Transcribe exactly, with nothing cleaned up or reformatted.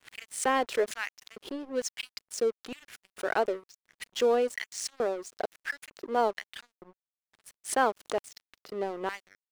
It is sad to reflect that he who has painted so beautifully for others the joys and sorrows of perfect love and home was himself destined to know neither.